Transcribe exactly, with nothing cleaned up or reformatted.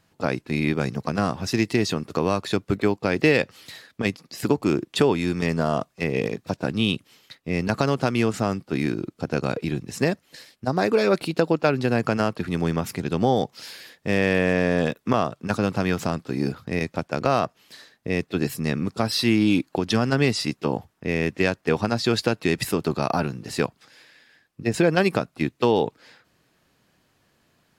界と言えばいいのかな、ファシリテーションとかワークショップ業界で、まあ、すごく超有名な、えー、方に、えー、中野民夫さんという方がいるんですね。名前ぐらいは聞いたことあるんじゃないかなというふうに思いますけれども、えー、まあ中野民夫さんという、えー、方がえー、っとですね昔こうジョアンナ・メイシーと、えー、出会ってお話をしたっていうエピソードがあるんですよ。でそれは何かっていうと、